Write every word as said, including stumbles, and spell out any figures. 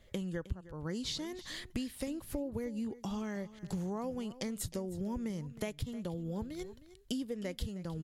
in your preparation. Be thankful where you are growing into the woman, that kingdom woman, even that kingdom